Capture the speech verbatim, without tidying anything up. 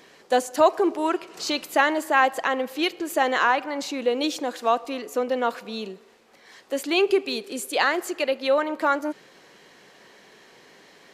Das Toggenburg schickt seinerseits einen Viertel seiner eigenen Schüler nicht nach Wattwil, sondern nach Wil. Das Linkgebiet ist die einzige Region im Kanton